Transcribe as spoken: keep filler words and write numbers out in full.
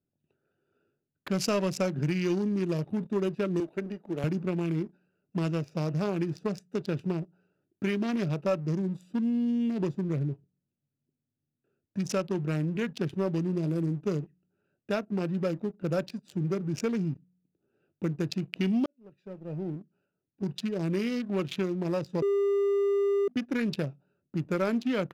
कसाबसा घरी येऊन मी लाकूड तोड्याच्या लोखंडी कुऱ्हाडीप्रमाणे माझा साधा आणि स्वस्त चष्मा प्रेमाने हातात धरून सुन्न बसून राहिलो. तिचा तो ब्रँडेड चष्मा बनून आल्यानंतर त्यात माझी बायको कदाचित सुंदर दिसेलही, पण त्याची किंमत लक्षात राहून पुढची अनेक वर्ष मला स्व पित्रेंच्या पितरांची आठवण